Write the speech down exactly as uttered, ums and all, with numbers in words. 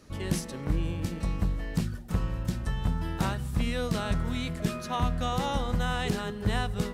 Kiss to me. I feel like we could talk all night. I never